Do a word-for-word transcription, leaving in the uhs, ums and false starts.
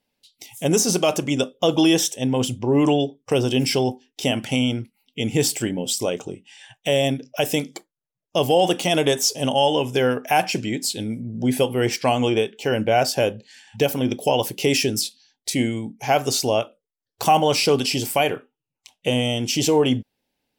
And this is about to be the ugliest and most brutal presidential campaign in history, most likely. And I think of all the candidates and all of their attributes, and we felt very strongly that Karen Bass had definitely the qualifications to have the slot, Kamala showed that she's a fighter. And she's already